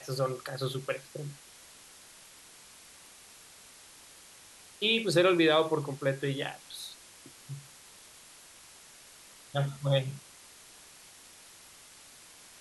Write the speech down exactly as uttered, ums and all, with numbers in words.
esos son casos súper extremos. Y pues era olvidado por completo y ya, pues, ya fue.